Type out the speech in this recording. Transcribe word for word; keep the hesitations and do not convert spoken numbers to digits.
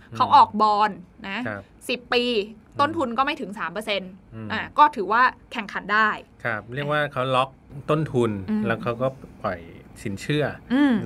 เขาออกบอนด์นะสิบปีต้นทุนก็ไม่ถึง สามเปอร์เซ็นต์ อ่าก็ถือว่าแข่งขันได้ครับเรียกว่าเขาล็อกต้นทุนแล้วเขาก็ปล่อยสินเชื่อ